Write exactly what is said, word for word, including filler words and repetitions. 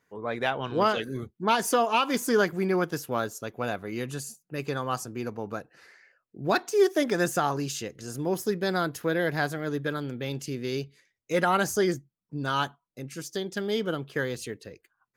Well, like that one was like, my, so obviously like we knew what this was, like whatever, you're just making Omos unbeatable, but what do you think of this Ali shit? Because it's mostly been on Twitter. It hasn't really been on the main T V. It honestly is not interesting to me, but I'm curious your take.